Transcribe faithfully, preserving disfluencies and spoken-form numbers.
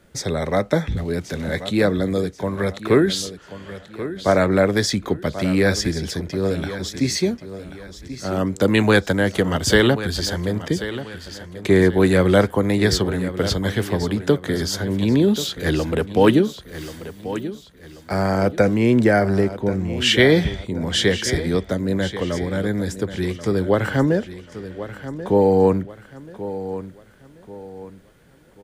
A la rata, la voy a tener aquí hablando de Konrad Kurz para hablar de psicopatías y del sentido de la justicia. Um, también voy a tener aquí a Marcela, precisamente, que voy a hablar con ella sobre mi personaje favorito, que es Sanguinius, el hombre pollo. Uh, también ya hablé con Moshe, y Moshe accedió también a colaborar en este proyecto de Warhammer con... con